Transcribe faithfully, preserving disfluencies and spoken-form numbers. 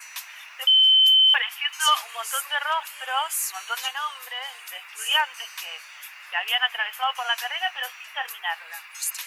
apareciendo un montón de rostros, un montón de nombres de estudiantes que, que habían atravesado por la carrera pero sin terminarla.